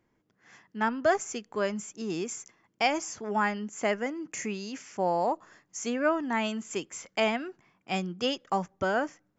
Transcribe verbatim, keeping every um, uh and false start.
number sequence is S one seven three four zero nine six M and date of birth